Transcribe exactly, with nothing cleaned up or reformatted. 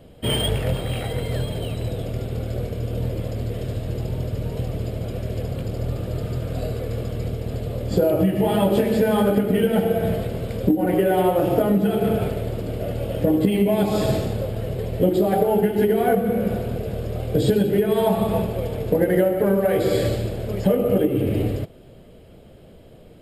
So a few final checks now on the computer. We want to get our thumbs up from Team Boss. Looks like all good to go. As soon as we are, we're going to go for a race. Hopefully.